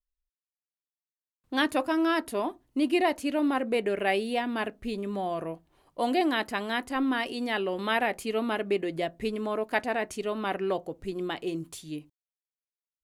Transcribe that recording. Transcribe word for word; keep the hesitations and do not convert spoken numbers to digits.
Ng'ato ka ng'ato nigi ratiro mar bedo raia mar piny moro. Onge ng'ata ng'ata ma inyalo ma ratiro mar bedo japiny moro kata ratiro mar loko piny ma entie.